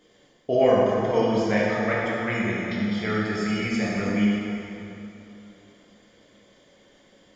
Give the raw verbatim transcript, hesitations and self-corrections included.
or propose that correct breathing can cure disease and relieve